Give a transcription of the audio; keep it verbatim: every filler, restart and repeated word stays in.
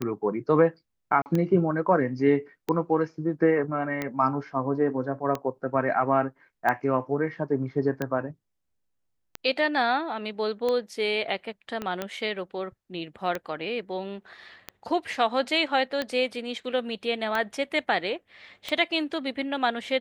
শুরু করি। তবে আপনি কি মনে করেন যে কোনো পরিস্থিতিতে মানে মানুষ সহজে বোঝাপড়া করতে পারে আবার একে অপরের সাথে মিশে যেতে পারে? এটা না, আমি বলবো যে এক একটা মানুষের উপর নির্ভর করে, এবং খুব সহজেই হয়তো যে জিনিসগুলো মিটিয়ে নেওয়া যেতে পারে সেটা কিন্তু বিভিন্ন মানুষের